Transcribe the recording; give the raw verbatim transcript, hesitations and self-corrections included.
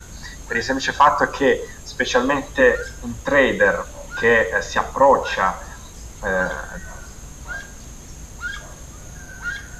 per il semplice fatto che specialmente un trader che eh, si approccia eh,